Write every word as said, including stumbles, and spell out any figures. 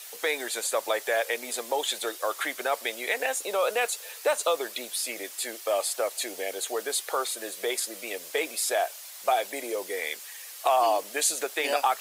fingers and stuff like that, and these emotions are, are creeping up in you, and that's you know, and that's that's other deep-seated to uh, stuff too, man. It's where this person is basically being babysat by a video game. Um, mm. This is the thing yeah. that